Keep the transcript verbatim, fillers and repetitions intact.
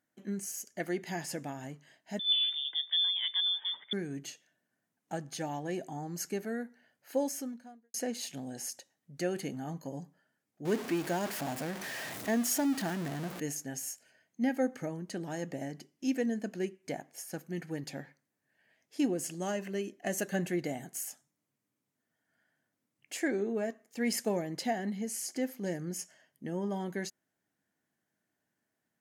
Every passerby had Scrooge, a jolly almsgiver, fulsome conversationalist, doting uncle, would-be godfather, and sometime man of business, never prone to lie abed even in the bleak depths of midwinter. He was lively as a country dance. True, at threescore and ten, his stiff limbs no longer